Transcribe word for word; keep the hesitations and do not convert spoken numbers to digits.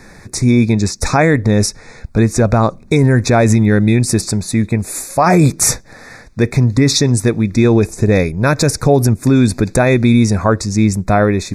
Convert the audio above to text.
fatigue and just tiredness, but it's about energizing your immune system so you can fight the conditions that we deal with today. Not just colds and flus, but diabetes and heart disease and thyroid issues.